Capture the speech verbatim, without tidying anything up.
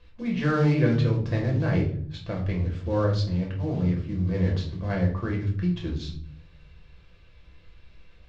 We journeyed until ten at night, stopping at Flores Aunt only a few minutes to buy a crate of peaches.